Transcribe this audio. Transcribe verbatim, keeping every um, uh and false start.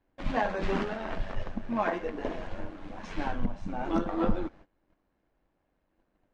Nerede diyorlar? Muayede de. Aslan, aslan.